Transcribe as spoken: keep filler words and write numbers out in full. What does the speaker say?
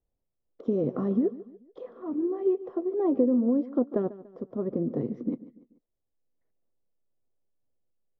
ケあ、ユッケはあんまり食べないけども、美味しかったらちょっと食べてみたいですね。